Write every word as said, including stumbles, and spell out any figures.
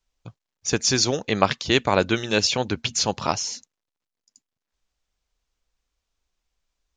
Cette saison est marquée par la domination de Pete Sampras.